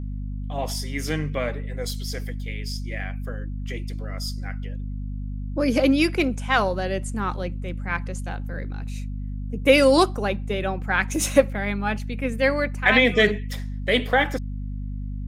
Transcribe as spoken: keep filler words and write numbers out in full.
all season, but in this specific case, yeah, for Jake DeBrusk, not good. Well, and you can tell that it's not like they practice that very much. Like they look like they don't practice it very much because there were times. I mean, they they practice